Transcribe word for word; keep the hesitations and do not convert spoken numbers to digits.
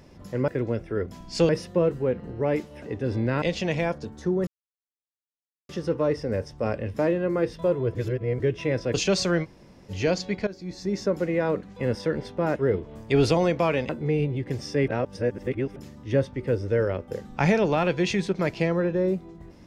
and my could have went through. So my spud went right through. It does not inch and a half to two inches of ice in that spot. And if I didn't have my spud with, there's a good chance like it's just a rem just because you see somebody out in a certain spot through, it was only about an not mean you can save outside the field just because they're out there. I had a lot of issues with my camera today.